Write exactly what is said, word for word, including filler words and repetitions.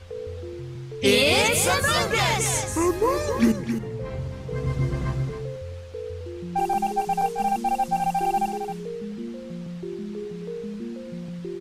It's Among Us!